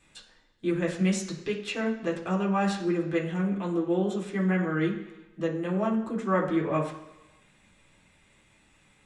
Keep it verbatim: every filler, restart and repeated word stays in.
You have missed a picture that otherwise would have been hung on the walls of your memory that no one could rob you of.